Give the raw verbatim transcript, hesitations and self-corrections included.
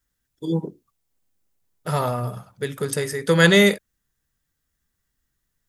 तो हाँ बिल्कुल सही सही, तो मैंने